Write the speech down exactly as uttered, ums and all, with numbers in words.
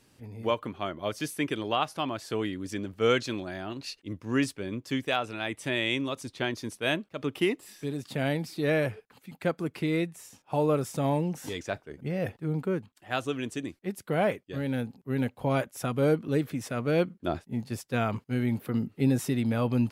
Welcome home. I was just thinking the last time I saw you was in the Virgin Lounge in Brisbane, two thousand eighteen. Lots has changed since then. Couple of kids? Bit has changed, yeah. A couple of kids, whole lot of songs. Yeah, exactly. Yeah, doing good. How's living in Sydney? It's great. Yeah. We're in a we're in a quiet suburb, leafy suburb. Nice. You're just um, moving from inner city Melbourne